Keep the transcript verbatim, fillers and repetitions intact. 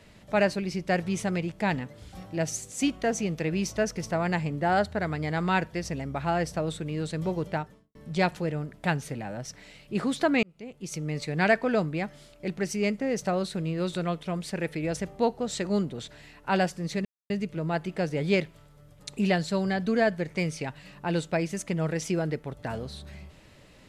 para solicitar visa americana. Las citas y entrevistas que estaban agendadas para mañana martes en la Embajada de Estados Unidos en Bogotá ya fueron canceladas. Y justamente, y sin mencionar a Colombia, el presidente de Estados Unidos, Donald Trump, se refirió hace pocos segundos a las tensiones diplomáticas de ayer y lanzó una dura advertencia a los países que no reciban deportados.